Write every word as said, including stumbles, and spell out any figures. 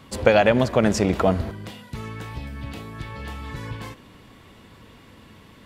Nos pegaremos con el silicón.